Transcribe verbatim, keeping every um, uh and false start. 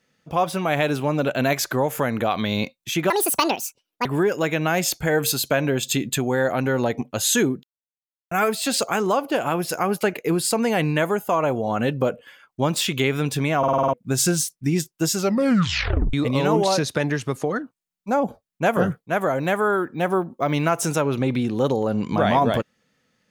Pops in my head is one that an ex-girlfriend got me. She got me suspenders. Like real, like a nice pair of suspenders to, to wear under like a suit. And I was just, I loved it. I was, I was like, it was something I never thought I wanted, but once she gave them to me, I was, this is, these, this is amazing. You, and you know what? Suspenders before? No, never, huh? never. I never, never, I mean, not since I was maybe little and my right, mom right. put